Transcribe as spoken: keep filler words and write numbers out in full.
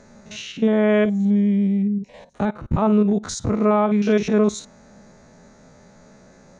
siewy, tak Pan Bóg sprawi, że się roz...